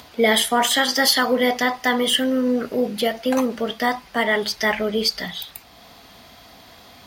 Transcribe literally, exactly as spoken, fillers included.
Les forces de seguretat també són un objectiu important per als terroristes.